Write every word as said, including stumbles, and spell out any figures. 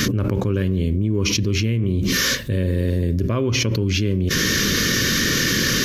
na pokolenie, miłość do ziemi, dbałość o tą ziemię.